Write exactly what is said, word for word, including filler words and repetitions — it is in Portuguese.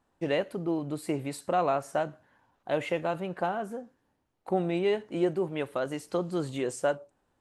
direto do, do serviço pra lá, sabe? Aí eu chegava em casa, comia e ia dormir. Eu fazia isso todos os dias, sabe?